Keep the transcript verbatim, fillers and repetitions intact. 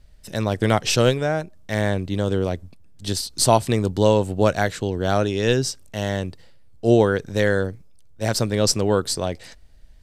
and like they're not showing that, and you know they're like just softening the blow of what actual reality is, and or they're they have something else in the works. Like